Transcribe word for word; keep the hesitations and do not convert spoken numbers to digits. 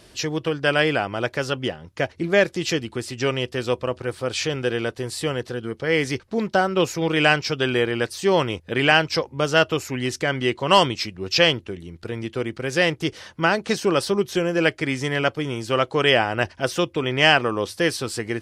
Ricevuto il Dalai Lama alla Casa Bianca. Il vertice di questi giorni è teso proprio a far scendere la tensione tra i due paesi, puntando su un rilancio delle relazioni, rilancio basato sugli scambi economici, duecento gli imprenditori presenti, ma anche sulla soluzione della crisi nella penisola coreana. A sottolinearlo lo stesso segretario